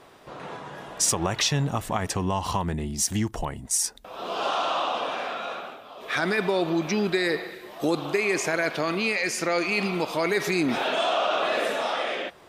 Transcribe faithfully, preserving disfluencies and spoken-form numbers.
Selection of Ayatollah Khamenei's viewpoints. همه با وجود غده سرطانی اسرائیل مخالفیم.